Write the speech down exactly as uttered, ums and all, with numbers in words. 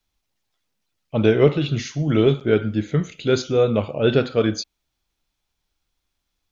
An der örtlichen Schule werden die Fünftklässler nach alter Tradition